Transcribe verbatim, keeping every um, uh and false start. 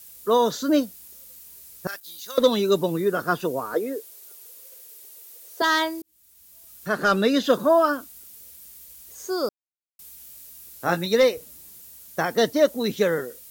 老师呢，他既晓懂一个朋友了，还说华语。三，他还没说好啊。四，还没嘞，大概再过一些儿。